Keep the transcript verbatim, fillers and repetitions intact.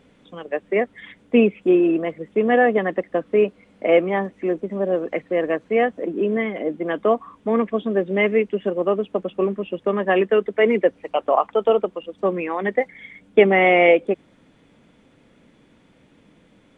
συνεργασίας. Τι ισχύει μέχρι σήμερα? Για να επεκταθεί ε, μια συλλογική σύμβαση εργασίας είναι δυνατό μόνο εφόσον δεσμεύει τους εργοδότες που απασχολούν ποσοστό μεγαλύτερο του πενήντα τοις εκατό. Αυτό τώρα το ποσοστό μειώνεται και με... Και